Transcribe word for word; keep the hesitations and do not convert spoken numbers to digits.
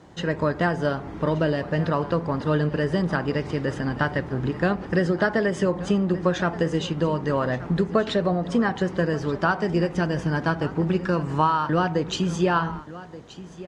Își recoltează probele pentru autocontrol în prezența Direcției de Sănătate Publică. Rezultatele se obțin după șaptezeci și două de ore. După ce vom obține aceste rezultate, Direcția de Sănătate Publică va lua decizia